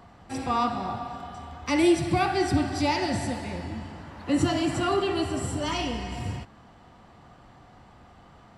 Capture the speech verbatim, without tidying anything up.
his father, and his brothers were jealous of him, and so they sold him as a slave.